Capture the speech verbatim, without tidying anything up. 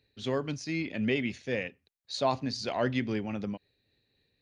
absorbency and maybe fit, softness is arguably one of the most